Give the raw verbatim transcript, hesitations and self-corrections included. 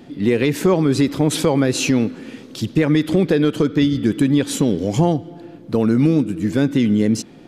Les réformes et transformations qui permettront à notre pays de tenir son rang dans le monde du vingt et unième siècle